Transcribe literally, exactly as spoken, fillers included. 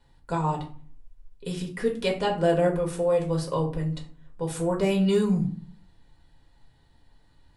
God, if he could get that letter before it was opened, before they knew.